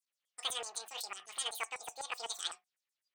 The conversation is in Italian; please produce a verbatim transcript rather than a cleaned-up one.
Occasionalmente in solo scivola, mostrando di sotto i sottili profilo di acciaio.